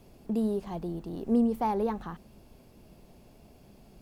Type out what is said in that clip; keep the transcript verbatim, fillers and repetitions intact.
ดีค่ะดีดีมีมีแฟนหรือยังคะ